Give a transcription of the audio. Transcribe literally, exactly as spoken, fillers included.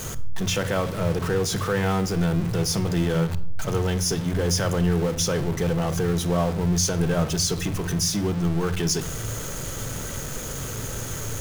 And check out uh, the Cradles of Crayons, and then the, some of the uh, other links that you guys have on your website. We'll get them out there as well when we send it out, just so people can see what the work is that